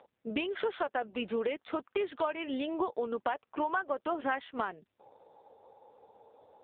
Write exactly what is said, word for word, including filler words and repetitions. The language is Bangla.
বিংশ শতাব্দী জুড়ে ছত্তিশগড়ের লিঙ্গ অনুপাত ক্রমাগত হ্রাসমান।